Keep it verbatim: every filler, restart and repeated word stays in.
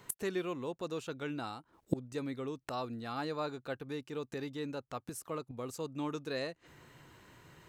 ವ್ಯವಸ್ಥೆಲಿರೋ ಲೋಪದೋಷಗಳ್ನ ಉದ್ಯಮಿಗಳು ತಾವ್ ನ್ಯಾಯವಾಗ್ ಕಟ್ಬೇಕಿರೋ ತೆರಿಗೆಯಿಂದ ತಪ್ಪಿಸ್ಕೊಳಕ್ ಬಳ್ಸೋದ್ ನೋಡುದ್ರೆ